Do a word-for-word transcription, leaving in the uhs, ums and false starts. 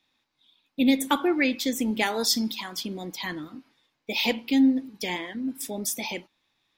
In its upper reaches in Gallatin County, Montana, the Hebgen Dam forms the Hebgen.